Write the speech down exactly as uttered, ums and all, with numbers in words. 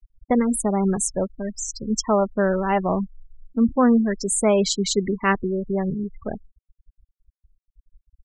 Then I said I must go first, and tell of her arrival, imploring her to say she should be happy with young Heathcliff.